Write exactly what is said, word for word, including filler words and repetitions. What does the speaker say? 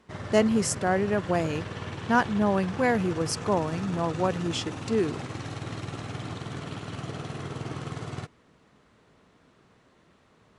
Then he started away, not knowing where he was going nor what he should do.